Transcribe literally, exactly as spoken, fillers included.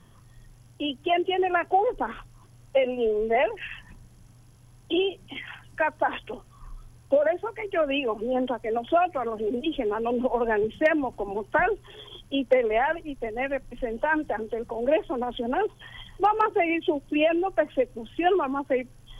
¿Y quién tiene la culpa? El INDER y Catastro. Por eso que yo digo, mientras que nosotros los indígenas no nos organicemos como tal y pelear y tener representantes ante el Congreso Nacional, vamos a seguir sufriendo persecución, vamos a seguir